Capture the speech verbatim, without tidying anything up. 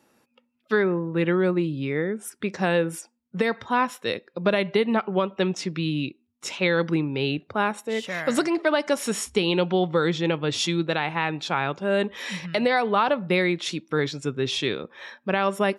for literally years because they're plastic, but I did not want them to be terribly made plastic. Sure. I was looking for like a sustainable version of a shoe that I had in childhood. Mm-hmm. And there are a lot of very cheap versions of this shoe. But I was like,